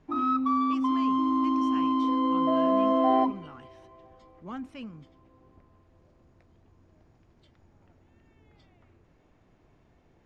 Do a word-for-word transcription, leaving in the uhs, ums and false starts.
It's me, Linda Sage, on Learning from Life. One thing.